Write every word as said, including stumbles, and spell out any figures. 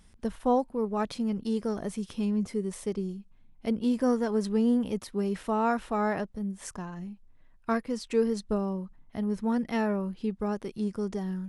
The folk were watching an eagle as he came into the city, an eagle that was winging its way far, far up in the sky. Arcas drew his bow, and with one arrow he brought the eagle down.